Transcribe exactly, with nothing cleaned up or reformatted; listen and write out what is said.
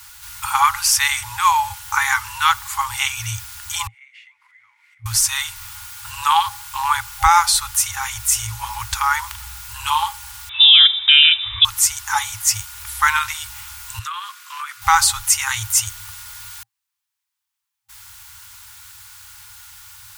How to say no, I am not from Haiti. In Haitian Creole, you say, non, moi pas sorti Haiti. One more time, non, sorti Haiti. Finally, non, moi pas sorti Haiti.